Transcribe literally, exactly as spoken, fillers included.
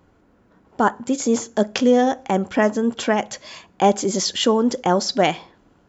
but this is A clear and present threat as is shown elsewhere